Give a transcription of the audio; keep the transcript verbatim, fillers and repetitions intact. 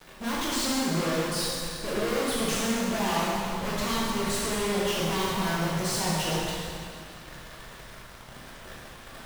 Not just some words, but words which ring a bell or tap the experiential background of the subject.